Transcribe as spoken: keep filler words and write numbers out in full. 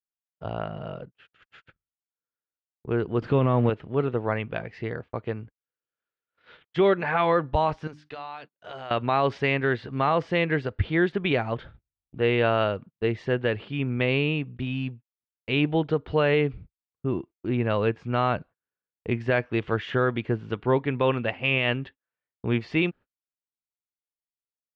Uh, what's going on with what are the running backs here? Fucking Jordan Howard, Boston Scott, uh, Miles Sanders. Miles Sanders appears to be out. They uh they said that he may be able to play. Who you know, it's not exactly for sure because it's a broken bone in the hand. We've seen